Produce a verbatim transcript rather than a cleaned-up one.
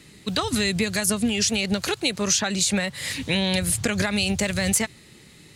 Budowy biogazowni już niejednokrotnie poruszaliśmy w programie Interwencja.